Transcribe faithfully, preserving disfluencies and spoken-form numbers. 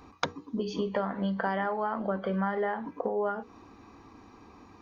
Visitó Nicaragua, Guatemala, Cuba.